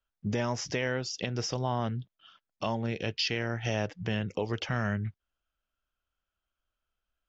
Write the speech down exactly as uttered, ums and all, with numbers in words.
Downstairs in the salon, only a chair had been overturned.